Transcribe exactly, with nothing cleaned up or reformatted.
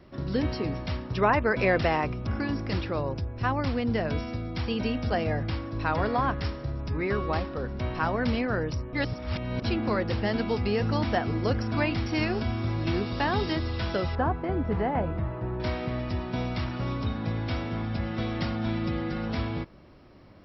Bluetooth, driver airbag, cruise control, power windows, C D player, power locks, rear wiper, power mirrors. You're searching for a dependable vehicle that looks great too? You found it, so stop in today.